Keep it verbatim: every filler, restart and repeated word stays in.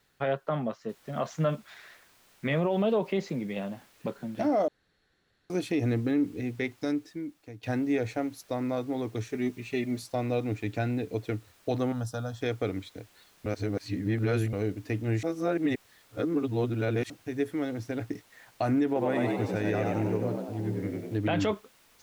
hayattan bahsettin. Aslında memur olmaya da okeysin gibi yani bakınca. Ya da şey hani benim e, beklentim kendi yaşam standardım olarak aşırı şey bir standardım işte kendi atıyorum odamı mesela şey yaparım işte biraz biraz, biraz teknoloji fazlalar bile ben burada lordlarla hedefim hani mesela anne babaya mesela yardımcı olmak gibi bir, ne ben çok